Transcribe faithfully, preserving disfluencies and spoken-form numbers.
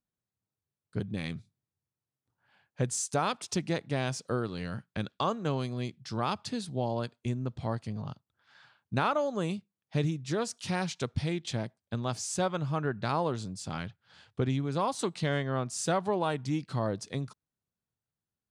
good name, had stopped to get gas earlier and unknowingly dropped his wallet in the parking lot. Not only had he just cashed a paycheck and left seven hundred dollars inside, but he was also carrying around several I D cards, including